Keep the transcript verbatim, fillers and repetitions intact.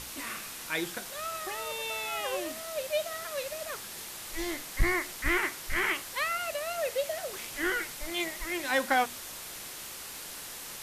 Aí os caras... Aí o cara...